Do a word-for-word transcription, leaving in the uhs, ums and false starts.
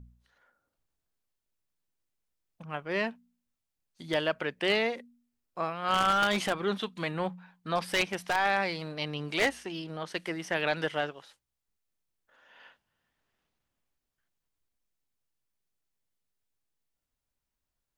A ver. Ya le apreté. Ay, se abrió un submenú. No sé, está en, en inglés y no sé qué dice a grandes rasgos.